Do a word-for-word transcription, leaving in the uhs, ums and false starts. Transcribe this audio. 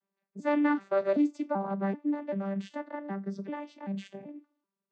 Sein Nachfolger ließ die Bauarbeiten an der neuen Stadtanlage sogleich einstellen.